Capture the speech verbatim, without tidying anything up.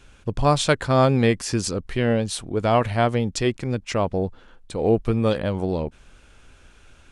The Pasha Khan makes his appearance without having taken the trouble to open the envelope.